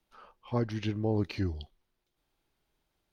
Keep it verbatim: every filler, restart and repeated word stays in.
Hydrogen molecule.